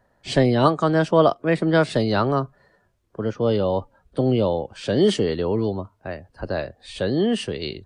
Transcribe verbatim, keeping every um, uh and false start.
沈阳刚才说了，为什么叫沈阳啊？不是说有东有神水流入吗？哎，它在神水